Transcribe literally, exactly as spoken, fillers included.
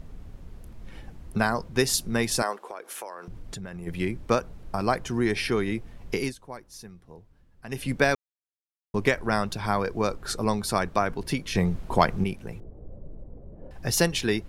Now, this may sound quite foreign to many of you, but I'd like to reassure you it is quite simple, and if you bear with me, we'll get round to how it works alongside Bible teaching quite neatly. Essentially,